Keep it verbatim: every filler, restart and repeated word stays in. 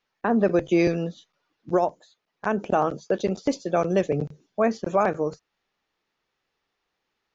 And there were dunes, rocks, and plants that insisted on living where survival's.